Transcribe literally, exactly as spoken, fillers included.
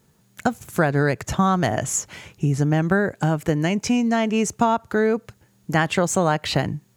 of Frederick Thomas. He's a member of the nineteen nineties pop group Natural Selection.